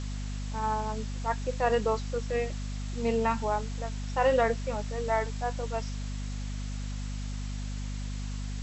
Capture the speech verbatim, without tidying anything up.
अ, बाकी सारे दोस्तों से मिलना हुआ, मतलब सारे लड़कियों से, लड़का तो बस